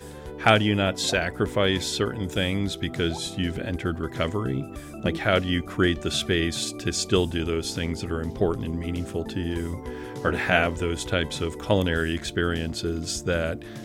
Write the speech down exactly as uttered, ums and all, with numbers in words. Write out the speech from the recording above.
how do you not sacrifice certain things because you've entered recovery? Like, how do you create the space to still do those things that are important and meaningful to you, or to have those types of culinary experiences that